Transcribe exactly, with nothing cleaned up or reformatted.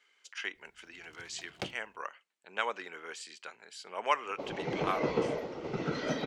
treatment for the University of Canberra. And no other university has done this. And I wanted it to be part of